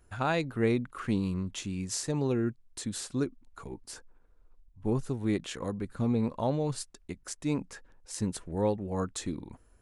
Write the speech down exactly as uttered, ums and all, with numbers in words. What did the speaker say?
high-grade cream cheese similar to Slipcote, both of which are becoming almost extinct since World War Two.